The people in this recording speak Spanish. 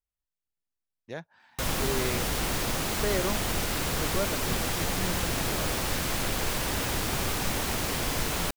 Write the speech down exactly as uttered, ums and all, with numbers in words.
¿ya? Eh, pero recuerda que